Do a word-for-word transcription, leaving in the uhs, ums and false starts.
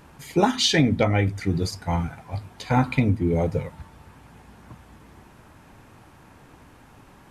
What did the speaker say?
Flashing dive through the sky, attacking the other.